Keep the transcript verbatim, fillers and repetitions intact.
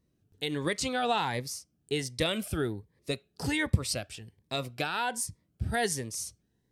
Enriching our lives is done through the clear perception of God's presence